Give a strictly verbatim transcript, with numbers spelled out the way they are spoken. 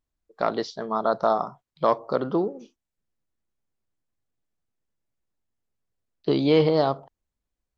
इकतालीस ने मारा था, लॉक कर दूं? तो ये है आप